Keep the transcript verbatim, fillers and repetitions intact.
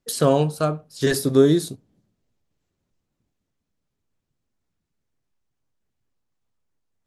Percepção, sabe? Você já estudou isso?